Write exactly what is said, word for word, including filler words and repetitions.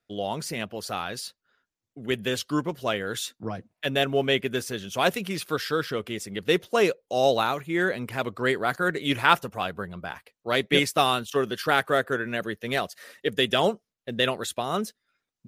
long sample size with this group of players. Right. And then we'll make a decision. So I think he's for sure showcasing. If they play all out here and have a great record, you'd have to probably bring him back, right? Based yep. on sort of the track record and everything else. If they don't, and they don't respond,